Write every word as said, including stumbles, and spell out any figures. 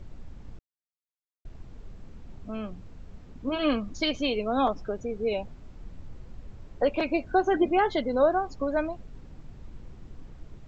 Mh. Mh, sì, sì, li conosco, sì, sì. E che che cosa ti piace di loro, scusami?